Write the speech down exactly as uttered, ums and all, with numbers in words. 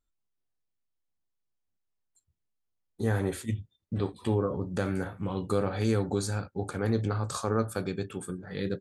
يعني في دكتورة قدامنا مأجرة هي وجوزها وكمان ابنها اتخرج فجابته في العيادة